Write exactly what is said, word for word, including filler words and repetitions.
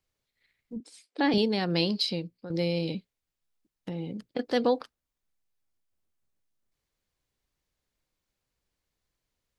Distrair, né, a mente, poder. É, é até bom.